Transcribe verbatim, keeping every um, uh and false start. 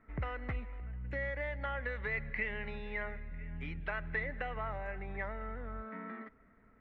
तेरे नाल वेखनियां ईदां ते दवालियां।